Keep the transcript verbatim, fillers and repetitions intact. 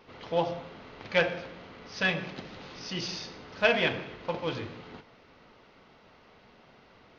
trois, quatre, cinq, six. Très bien. Reposez.